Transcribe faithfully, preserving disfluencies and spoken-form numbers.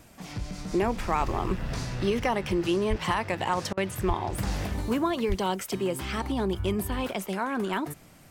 No problem. You've got a convenient pack of Altoid Smalls. We want your dogs to be as happy on the inside as they are on the outside.